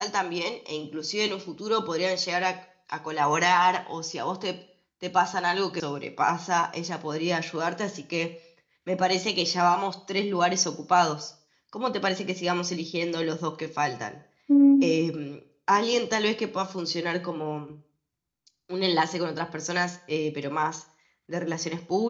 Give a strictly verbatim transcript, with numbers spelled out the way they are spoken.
también, e inclusive en un futuro podrían llegar a, a colaborar, o si a vos te, te pasan algo que sobrepasa, ella podría ayudarte, así que me parece que ya vamos tres lugares ocupados. ¿Cómo te parece que sigamos eligiendo los dos que faltan? Mm. Eh, alguien tal vez que pueda funcionar como un enlace con otras personas, eh, pero más de relaciones públicas.